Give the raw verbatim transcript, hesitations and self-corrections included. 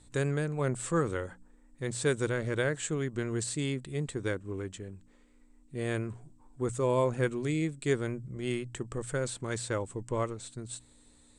Then men went further and said that I had actually been received into that religion, and withal had leave given me to profess myself a Protestant.